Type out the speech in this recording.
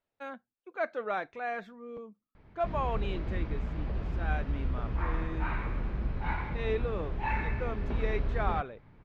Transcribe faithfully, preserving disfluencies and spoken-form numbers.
You got the right classroom. Come on in, take a seat beside me, my friend. Hey, look, here come T A Charlie.